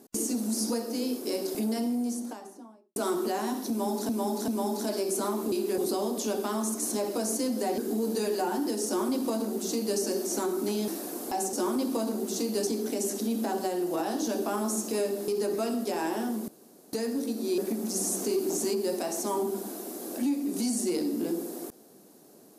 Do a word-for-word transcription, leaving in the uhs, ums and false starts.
Si vous souhaitez être une administration exemplaire qui montre, montre, montre l'exemple aux autres, je pense qu'il serait possible d'aller au-delà de ça. On n'est pas obligé de s'en tenir à ça. On n'est pas obligé de ce qui est prescrit par la loi. Je pense que et de bonne guerre devriez publiciser de façon plus visible